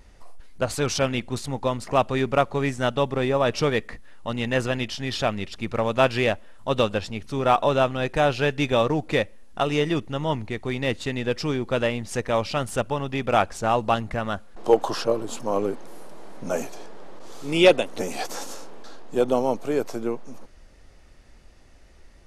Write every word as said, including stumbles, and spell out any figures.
Da se u Ševniku s Mukom sklapaju brakovi zna dobro i ovaj čovjek. On je nezvanični šavnički provodadžija. Od ovdašnjih cura odavno je, kaže, digao ruke, ali je ljut na momke koji neće ni da čuju kada im se kao šansa ponudi brak sa Albankama. Pokušali smo, ali ne ide. Nijedan? Nijedan. Jednom mom prijatelju